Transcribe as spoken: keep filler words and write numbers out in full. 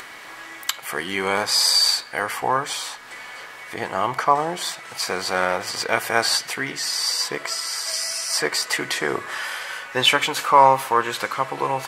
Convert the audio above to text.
for U S Air Force Vietnam colors. It says uh, this is F S three six six two two. The instructions call for just a couple little